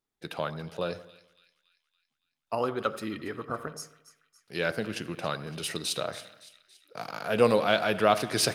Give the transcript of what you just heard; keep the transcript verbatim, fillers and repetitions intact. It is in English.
the Tanyan play. I'll leave it up to you. Do you have a preference? Yeah, I think we should go Tanyan just for the stack. I don't know. I, I drafted Kaseki